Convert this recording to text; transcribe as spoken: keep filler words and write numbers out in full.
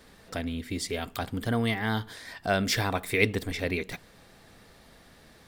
تقني في سياقات متنوعة، شارك في عدة مشاريع